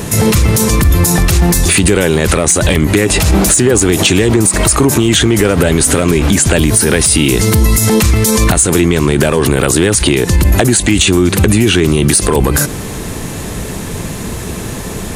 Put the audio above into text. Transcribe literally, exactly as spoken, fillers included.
Федеральная трасса Эм пять связывает Челябинск с крупнейшими городами страны и столицей России. А современные дорожные развязки обеспечивают движение без пробок.